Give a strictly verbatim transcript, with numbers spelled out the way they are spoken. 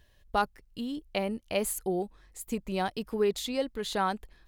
ਪੱਖ E N S O ਸਥਿਤੀਆਂ equatorial ਪ੍ਰਸ਼ਾਂਤ